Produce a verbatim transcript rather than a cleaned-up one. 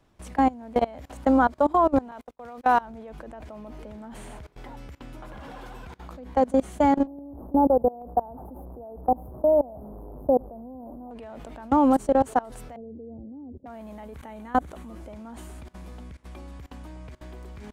近いので、とてもアットホームなところが魅力だと思っています。こういった実践などで得た知識を生かして生徒に農業とかの面白さを伝えるような教員になりたいなと思っています。